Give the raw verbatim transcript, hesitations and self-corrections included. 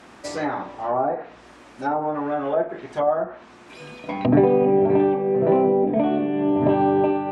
Sound, all right? Now I want to run electric guitar.